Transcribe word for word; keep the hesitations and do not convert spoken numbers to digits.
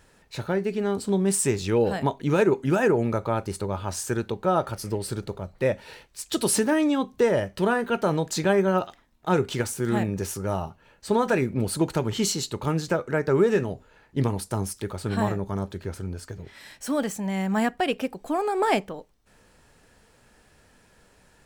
社会的なそのメッセージを、はいまあ、いわゆるいわゆる音楽アーティストが発するとか活動するとかってちょっと世代によって捉え方の違いがある気がするんですが、はい、そのあたりもすごく多分ひしひしと感じられた上での今のスタンスっていうかそれもあるのかなという気がするんですけど、はい、そうですね、まあ、やっぱり結構コロナ前と